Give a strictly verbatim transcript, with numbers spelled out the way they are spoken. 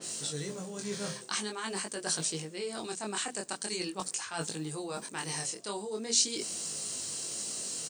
الجريمة هو نظام. احنا معنا حتى دخل في هذايا وما ثم حتى تقرير الوقت الحاضر اللي هو معناها تو هو ماشي